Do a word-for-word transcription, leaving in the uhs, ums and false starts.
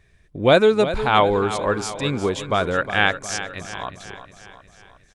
Whether the powers are distinguished by their acts and objects.